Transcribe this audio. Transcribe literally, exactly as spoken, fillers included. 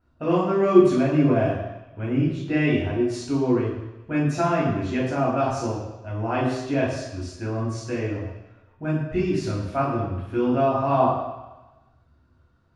Along the road to anywhere, when each day had its story, when time was yet our vassal, and life's jest was still unstale, when peace unfathomed filled our heart,